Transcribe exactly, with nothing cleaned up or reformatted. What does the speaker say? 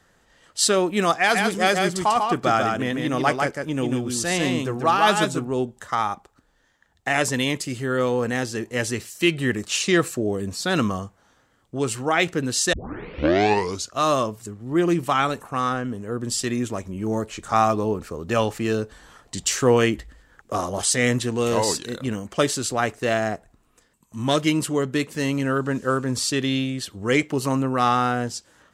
So, you know, as, as we as, as we talked, talked about, about it, man, man, you know, you like, like I, you know, you know, we were saying, the rise of the rogue cop as an anti-hero and as a, as a figure to cheer for in cinema was ripe in the seventies of the really violent crime in urban cities like New York, Chicago, and Philadelphia, Detroit, uh, Los Angeles, oh, yeah. you know, places like that. Muggings were a big thing in urban urban cities. Rape was on the rise.